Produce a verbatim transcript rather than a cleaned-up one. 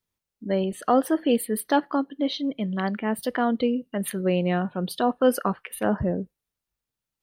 Weiss also faces tough competition in Lancaster County, Pennsylvania from Stouffer's of Kissel Hill.